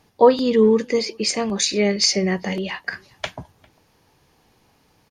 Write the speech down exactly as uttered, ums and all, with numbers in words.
Ohi hiru urtez izango ziren senatariak.